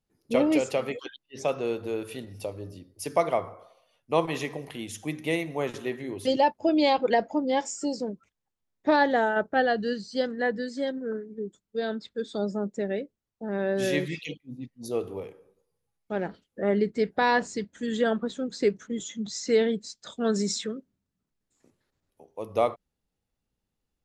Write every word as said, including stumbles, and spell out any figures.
Tu Mais as, tu oui, as- tu avais qualifié ça de, de film, tu avais dit. C'est pas grave. Non, mais j'ai compris. Squid Game, ouais, je l'ai vu mais aussi. la première, la première saison, pas la, pas la deuxième. La deuxième, euh, je l'ai trouvée un petit peu sans intérêt. J'ai Euh, vu quelques épisodes, ouais. voilà. Elle était pas, c'est plus, j'ai l'impression que c'est plus une série de transition. Oh, d'accord.